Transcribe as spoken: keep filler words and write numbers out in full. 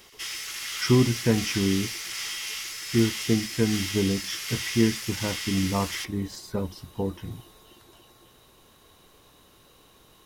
Through the centuries, Ilsington village appears to have been largely self-supporting.